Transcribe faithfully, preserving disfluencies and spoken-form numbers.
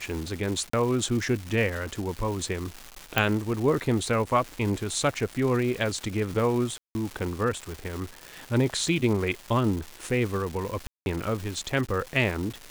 against those who should dare to oppose him, and would work himself up into such a fury as to give those who conversed with him an exceedingly unfavorable opinion of his temper and,